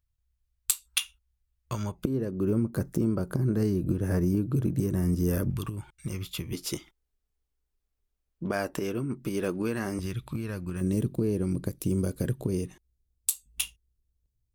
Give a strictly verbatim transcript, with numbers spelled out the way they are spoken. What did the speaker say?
Omupiira guri omu katimba kandi ahaiguru hariyo eiguru ry'erangi ya buru n'ebicu bikye. Bateera omupiira gw'erangi erikwiragura n'erikwera omu katimba karikwera.